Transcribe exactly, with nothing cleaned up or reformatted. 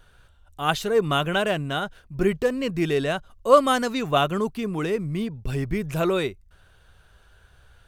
आश्रय मागणाऱ्यांना ब्रिटनने दिलेल्या अमानवी वागणुकीमुळे मी भयभीत झालोय.